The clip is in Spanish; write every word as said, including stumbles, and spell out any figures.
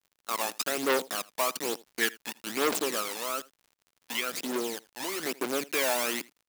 avanzando a paso vertiginoso, la verdad, y ha sido muy emocionante. Hay